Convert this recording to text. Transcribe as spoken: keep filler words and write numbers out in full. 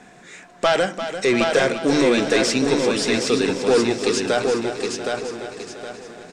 para evitar un noventa y cinco por ciento del polvo que está